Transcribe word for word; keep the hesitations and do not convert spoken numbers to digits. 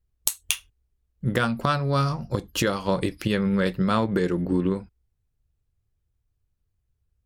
Gang kwanwa ocoko i piem ngwec ma obedo gulu.